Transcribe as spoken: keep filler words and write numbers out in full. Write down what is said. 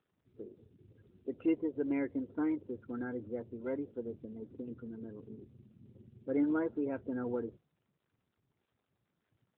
The truth is, American scientists were not exactly ready for this, and they came from the Middle East. But in life, we have to know what is